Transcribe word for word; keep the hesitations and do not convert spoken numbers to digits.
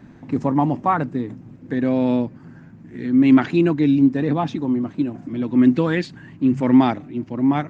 que formamos parte, pero eh, me imagino que el interés básico, me imagino, me lo comentó, es informar, informar